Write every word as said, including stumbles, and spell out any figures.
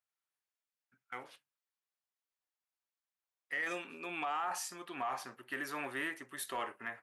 Então, é no, no máximo do máximo, porque eles vão ver, tipo, o histórico, né?